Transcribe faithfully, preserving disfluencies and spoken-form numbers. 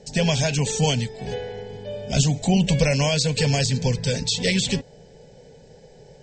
sistema radiofônico, mas o culto para nós é o que é mais importante. E é isso que